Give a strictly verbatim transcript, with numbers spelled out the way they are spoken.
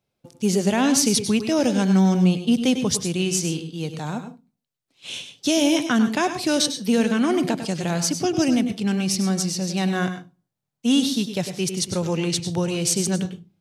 τις δράσεις που είτε οργανώνει είτε υποστηρίζει η ΕΤΑΠ και αν κάποιος διοργανώνει κάποια δράση, πώς μπορεί να επικοινωνήσει μαζί σας για να τύχει και αυτής της προβολής που μπορεί εσείς να του